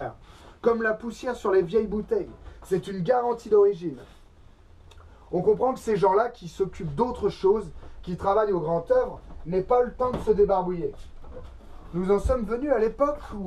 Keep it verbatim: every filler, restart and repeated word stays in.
comme la poussière sur les vieilles bouteilles. C'est une garantie d'origine. On comprend que ces gens-là qui s'occupent d'autre chose, qui travaillent aux grandes œuvres, n'aient pas le temps de se débarbouiller. Nous en sommes venus à l'époque où